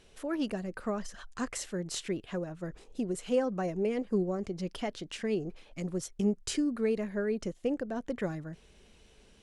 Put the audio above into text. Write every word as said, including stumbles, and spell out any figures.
Before he got across Oxford Street, however, he was hailed by a man who wanted to catch a train and was in too great a hurry to think about the driver.